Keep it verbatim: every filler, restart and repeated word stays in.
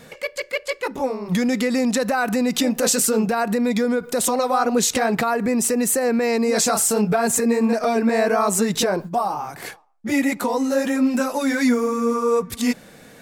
Günü gelince derdini kim taşısın? Derdimi gömüp de sona varmışken, kalbin seni sevmeyeni yaşatsın, ben seninle ölmeye razıyken. Bak, biri kollarımda uyuyup git.